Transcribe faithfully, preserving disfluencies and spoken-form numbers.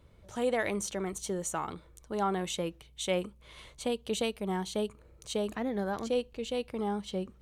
play their instruments to the song. We all know shake, shake, shake your shaker now, shake, shake. I didn't know that one. Shake your shaker now, shake,